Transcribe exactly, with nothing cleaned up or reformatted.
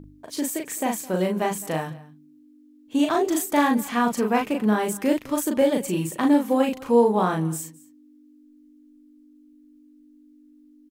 such a successful investor. He understands how to recognize good possibilities and avoid poor ones.